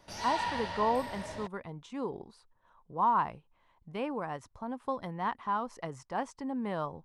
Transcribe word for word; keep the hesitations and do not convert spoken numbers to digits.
As for the gold and silver and jewels, why, they were as plentiful in that house as dust in a mill.